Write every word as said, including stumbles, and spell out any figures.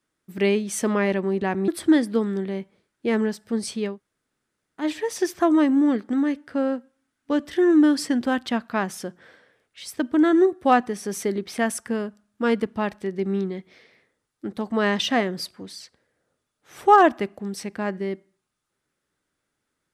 Vrei să mai rămâi la mine? Mulțumesc, domnule, i-am răspuns eu. Aș vrea să stau mai mult, numai că bătrânul meu se întoarce acasă și stăpâna nu poate să se lipsească mai departe de mine. Întocmai așa i-am spus. Foarte cum se cade.